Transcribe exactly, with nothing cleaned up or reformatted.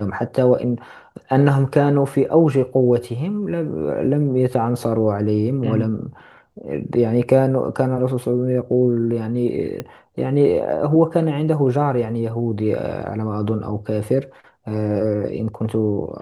حتى وإن أنهم كانوا في أوج قوتهم لم لم يتعنصروا عليهم، مم. ولم يعني كانوا كان الرسول صلى الله عليه وسلم يقول يعني يعني هو كان عنده جار يعني يهودي، آه، على ما أظن أو كافر، آه، إن كنت